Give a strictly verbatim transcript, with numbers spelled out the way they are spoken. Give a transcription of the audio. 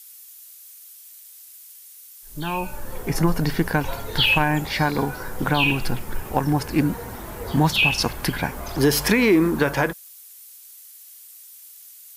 Now it's not difficult to find shallow groundwater almost in most parts of Tigray. The stream that had